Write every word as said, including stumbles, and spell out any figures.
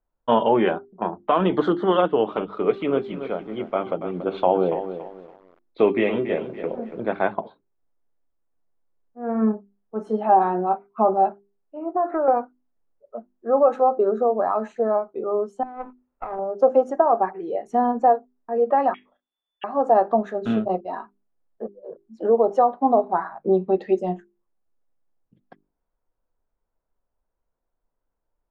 嗯，欧元，嗯，当你不是住那种很核心的景区啊，就一般，反正你就稍微周边一点的就应该还好。嗯，我记下来了。好的。诶，但是，呃，如果说，比如说我要是，比如先呃坐飞机到巴黎，先在巴黎待两天，然后再动身去嗯。那边，呃，如果交通的话，你会推荐什么？